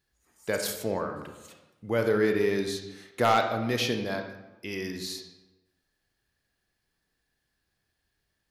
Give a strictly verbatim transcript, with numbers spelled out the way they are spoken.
that's formed, whether it is got a mission that is